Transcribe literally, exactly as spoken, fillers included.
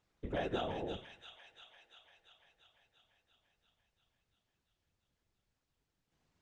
Perdão.